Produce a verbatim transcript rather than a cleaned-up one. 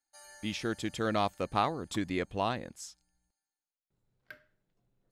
Be sure to turn off the power to the appliance.